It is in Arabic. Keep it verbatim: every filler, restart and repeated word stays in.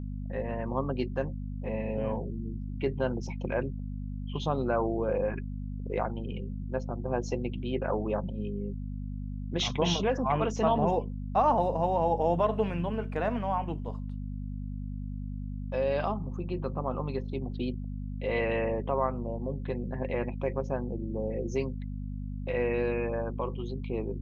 آه، مهمة جدا، آه، اه. جدا لصحة القلب، خصوصا لو آه، يعني ناس عندها سن كبير، أو يعني مش مش عندهم لازم كبار عن... السن، هو طب مش هو اه هو هو هو, هو برضه من ضمن الكلام ان هو عنده الضغط. اه آه، مفيد جدا طبعا، الأوميجا ثلاثة مفيد. آه، طبعا ممكن آه، نحتاج مثلا الزنك، آه، برضو الزنك